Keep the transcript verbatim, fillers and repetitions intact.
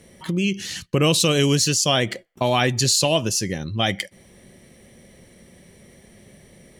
me, but also it was just like, oh, I just saw this again. Like,